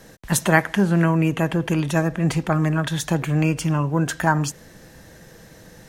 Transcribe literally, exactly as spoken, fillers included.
Es tracta d'una unitat utilitzada principalment als Estats Units i en alguns camps